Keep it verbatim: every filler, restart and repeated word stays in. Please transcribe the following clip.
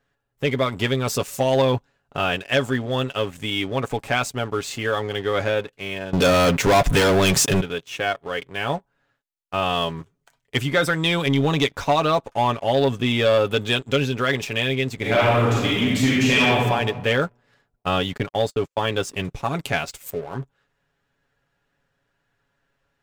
Think about giving us a follow. Uh, and every one of the wonderful cast members here, I'm going to go ahead and uh, drop their links into the chat right now. Um, if you guys are new and you want to get caught up on all of the uh, the Dungeons and Dragons shenanigans, you can head over to the YouTube channel and find it there. Uh, you can also find us in podcast form.